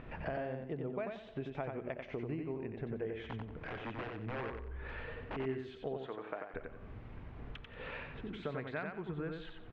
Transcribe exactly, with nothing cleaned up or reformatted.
And in the West, this type of extra-legal intimidation, as you may know, is also a factor. Some examples of this.